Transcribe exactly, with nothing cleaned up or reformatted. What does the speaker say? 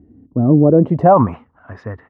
"Well, why don't you tell me?" I said.